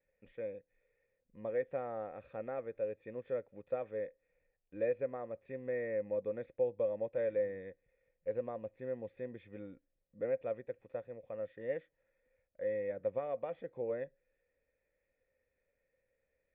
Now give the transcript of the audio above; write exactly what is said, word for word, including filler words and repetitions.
שמראה את ההכנה ואת הרצינות של הקבוצה, ולאיזה מאמצים מועדוני ספורט ברמות האלה, איזה מאמצים הם עושים בשביל באמת להביא את הקבוצה הכי מוכנה שיש. הדבר הבא שקורה,